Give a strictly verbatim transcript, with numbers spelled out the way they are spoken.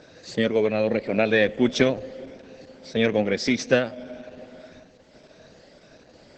señor gobernador regional de Ayacucho, señor congresista,